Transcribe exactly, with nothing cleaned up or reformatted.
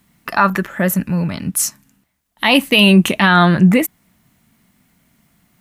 of the present moment. I think um, this